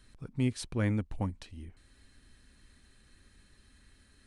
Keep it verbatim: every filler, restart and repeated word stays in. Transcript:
Let me explain the point to you.